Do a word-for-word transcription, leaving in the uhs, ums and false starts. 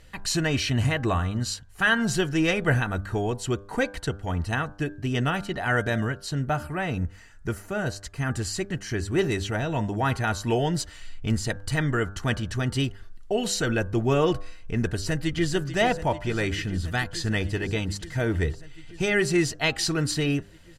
Vaccination headlines, fans of the Abraham Accords were quick to point out that the United Arab Emirates and Bahrain, the first counter-signatories with Israel on the White House lawns in September of twenty twenty, also led the world in the percentages of their populations vaccinated against COVID. Here is His Excellency